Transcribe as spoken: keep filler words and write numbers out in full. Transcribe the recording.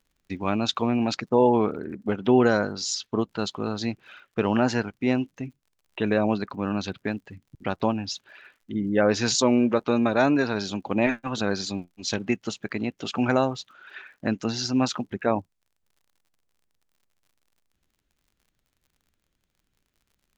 iguanas comen más que todo eh, verduras, frutas, cosas así, pero una serpiente, ¿qué le damos de comer a una serpiente? Ratones. Y a veces son ratones más grandes, a veces son conejos, a veces son cerditos pequeñitos congelados. Entonces es más complicado.